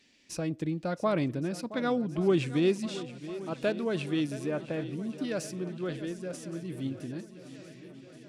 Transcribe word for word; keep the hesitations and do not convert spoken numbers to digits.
sai em trinta a quarenta, né? Só pegar o duas vezes, até duas vezes é até vinte e acima de duas vezes é acima de vinte, né?